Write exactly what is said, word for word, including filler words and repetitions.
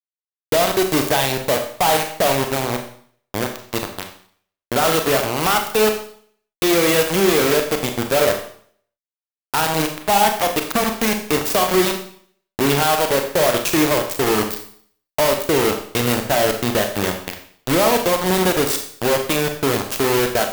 only designed for five thousand. That will be a massive area, new area to be developed. And in part of the country, in summary, we have about forty-three households also in entirety that we have. We have a government that is working to ensure that